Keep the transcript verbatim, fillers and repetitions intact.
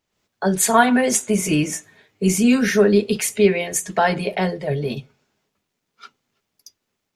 Alzheimer's disease is usually experienced by the elderly.